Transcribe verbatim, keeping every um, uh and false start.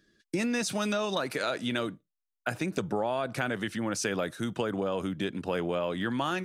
In this one, though, like, uh, you know, I think the broad kind of, if you want to say like who played well, who didn't play well, your mind